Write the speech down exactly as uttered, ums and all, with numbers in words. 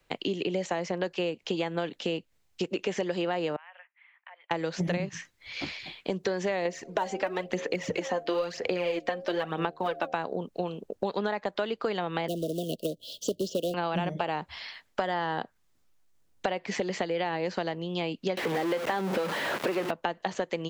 y, y le estaba diciendo que, que ya no, que, que, que se los iba a llevar a, a los tres. Entonces, básicamente es, es, esas dos, eh, tanto la mamá como el papá, un, un, uno era católico y la mamá era mormona, que se pusieron a orar uh-huh. para, para, para que se le saliera eso a la niña, y, y al final de tanto, porque el papá hasta tenía